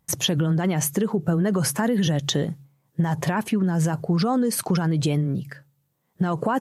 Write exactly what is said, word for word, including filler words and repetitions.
Z przeglądania strychu pełnego starych rzeczy natrafił na zakurzony skórzany dziennik. Na okładce